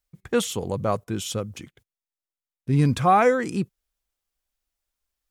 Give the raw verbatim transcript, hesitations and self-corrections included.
epistle about this subject. The entire